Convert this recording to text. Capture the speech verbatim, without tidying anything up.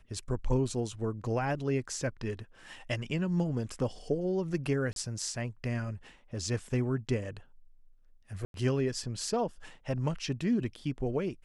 His proposals were gladly accepted, and in a moment the whole of the garrison sank down as if they were dead. And Virgilius himself had much ado to keep awake,